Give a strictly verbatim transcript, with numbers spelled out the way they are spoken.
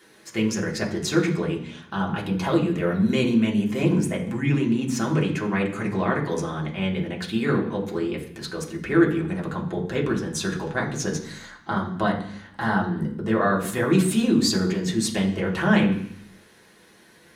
things that are accepted surgically, um, I can tell you there are many, many things that really need somebody to write critical articles on. And in the next year, hopefully, if this goes through peer review, we're going to have a couple of papers in surgical practices. Um, but um, there are very few surgeons who spend their time